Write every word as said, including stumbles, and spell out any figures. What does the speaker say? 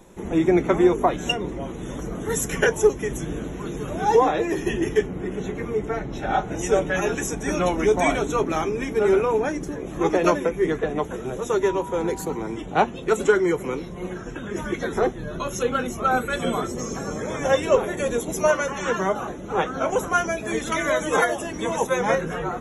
Are you going to cover your face? I'm scared talking to you. Why? Because you're giving me back chat. And you're not hey, listen, do your, no you're doing your job. Like, I'm leaving you alone. Why are you talking? You're getting off. You're getting off. That's why I'm getting off uh, next one, man. Huh? You have to drag me off, man. Huh? Oh, so you got any spare friends? Hey, yo, video this. What's my man doing, bro? Right. What's my man doing? You're going to take me off, man.